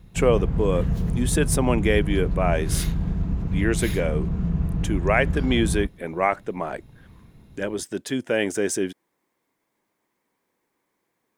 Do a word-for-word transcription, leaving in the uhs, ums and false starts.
Intro of the book, you said someone gave you advice years ago to write the music and rock the mic. That was the two things they said.